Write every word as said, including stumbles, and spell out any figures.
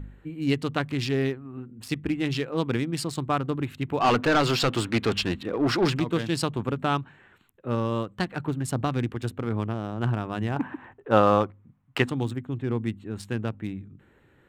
je to také, že si prídem, že dobre, vymyslel som pár dobrých vtipov, ale teraz už sa tu zbytočne, už, už zbytočne okay. sa tu vrtám. Uh, tak, ako sme sa bavili počas prvého na, nahrávania, uh, keď som bol zvyknutý robiť stand-upy